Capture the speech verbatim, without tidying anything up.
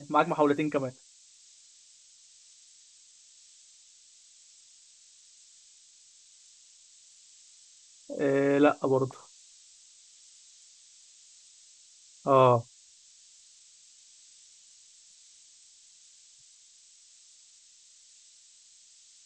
معاك محاولتين كمان. إيه لا برضه. اه.